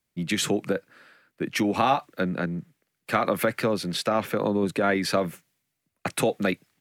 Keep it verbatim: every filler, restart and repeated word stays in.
you just hope that, that Joe Hart and, and Carter Vickers and Starfelt, all those guys have a top night.